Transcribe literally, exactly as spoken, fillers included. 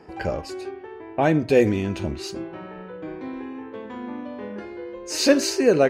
podcast. I'm Damian Thompson. Since the election